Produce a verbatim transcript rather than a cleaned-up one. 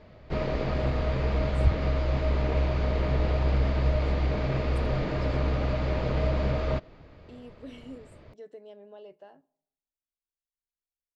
Y pues yo tenía mi maleta